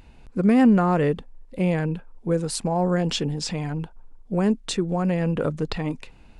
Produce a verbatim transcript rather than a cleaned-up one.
The man nodded and, with a small wrench in his hand, went to one end of the tank.